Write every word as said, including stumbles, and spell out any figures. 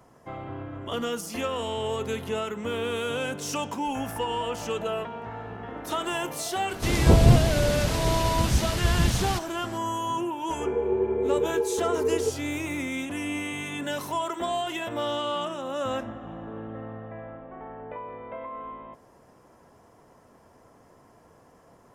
من از یاد گرمت شکوفا شدم، تنت شرطیه روشن شهرمون، لبت شهد شیرین خرمای من.